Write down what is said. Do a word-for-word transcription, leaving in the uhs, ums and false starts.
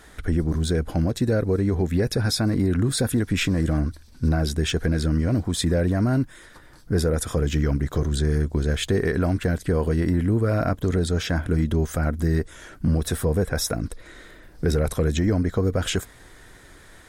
پی بروز ابهاماتی درباره هویت حسن ایرلو سفیر پیشین ایران نزد شبه نظامیان حوثی در یمن، وزارت خارجه آمریکا روز گذشته اعلام کرد که آقای ایرلو و عبدالرضا شهلایی دو فرد متفاوت هستند. وزارت خارجه آمریکا به بخش